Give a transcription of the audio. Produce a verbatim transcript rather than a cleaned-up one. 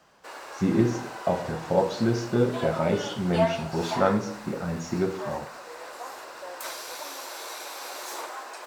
Sie ist auf der Forbes-Liste der reichsten Menschen Russlands die einzige Frau.